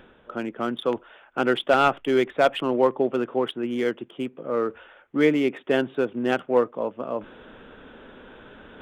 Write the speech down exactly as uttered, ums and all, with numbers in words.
County Council, and our staff do exceptional work over the course of the year to keep our really extensive network of, of